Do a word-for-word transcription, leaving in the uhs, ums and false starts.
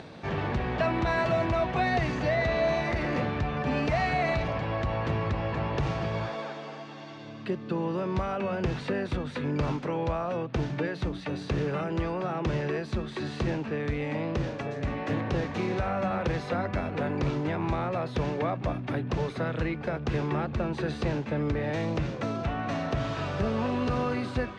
Tan malo no puede ser, yeah. Que todo es malo en exceso. Si no han probado tus besos, si hace daño dame de eso, se siente bien. El tequila da resaca, las niñas malas son guapas. Hay cosas ricas que matan, se sienten bien. El mundo dice